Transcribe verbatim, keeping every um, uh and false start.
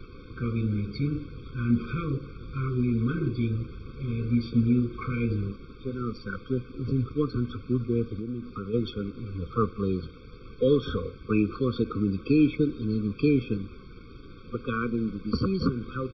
COVID nineteen, and how are we managing uh, this new crisis? General subject, it's important to put the epidemic prevention in the first place. Also, reinforce the communication and education regarding the disease and how